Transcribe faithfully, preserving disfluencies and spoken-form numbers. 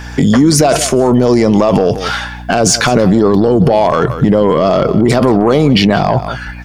Use that four million level as kind of your low bar. You know, uh, we have a range now,